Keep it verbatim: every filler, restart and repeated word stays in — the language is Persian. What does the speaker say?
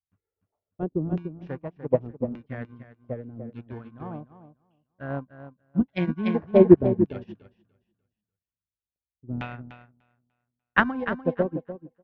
من تو هم شرکت که با هم کار کردیم در نمونه دو اینا اون اندینگ خیلی بدی داشت و اما یه اتفاقی